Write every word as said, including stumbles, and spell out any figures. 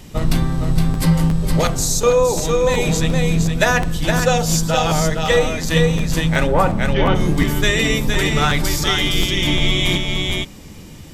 What's so, so amazing, amazing that keeps that us stargazing? And what and do what we think we might see?